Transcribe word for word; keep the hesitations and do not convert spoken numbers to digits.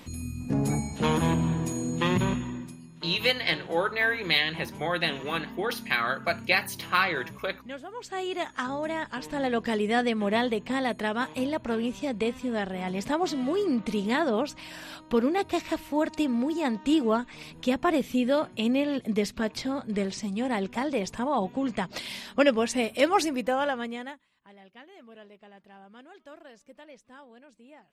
Even an ordinary man has more than one horsepower, but gets tired quickly. Nos vamos a ir ahora hasta la localidad de Moral de Calatrava, en la provincia de Ciudad Real. Estamos muy intrigados por una caja fuerte muy antigua que ha aparecido en el despacho del señor alcalde. Estaba oculta. Bueno, pues eh, hemos invitado a la mañana al alcalde de Moral de Calatrava, Manuel Torres. ¿Qué tal está? Buenos días.